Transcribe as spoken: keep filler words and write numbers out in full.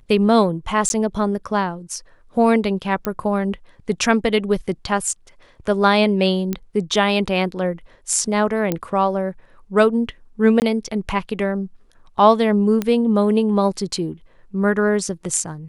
They moaned, passing upon the clouds, horned and capricorned, the trumpeted with the tusked, the lion-maned, the giant-antlered, snouter and crawler, rodent, ruminant, and pachyderm, all their moving, moaning multitude, murderers of the sun.